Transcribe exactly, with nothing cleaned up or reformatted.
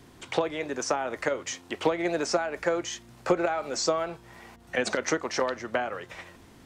plug into the side of the coach. You plug it into the side of the coach, put it out in the sun, and it's going to trickle charge your battery.